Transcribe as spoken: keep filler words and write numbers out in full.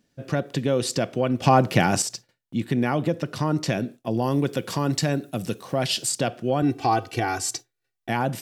Prep to Go Step One podcast, you can now get the content along with the content of the Crush Step One podcast ad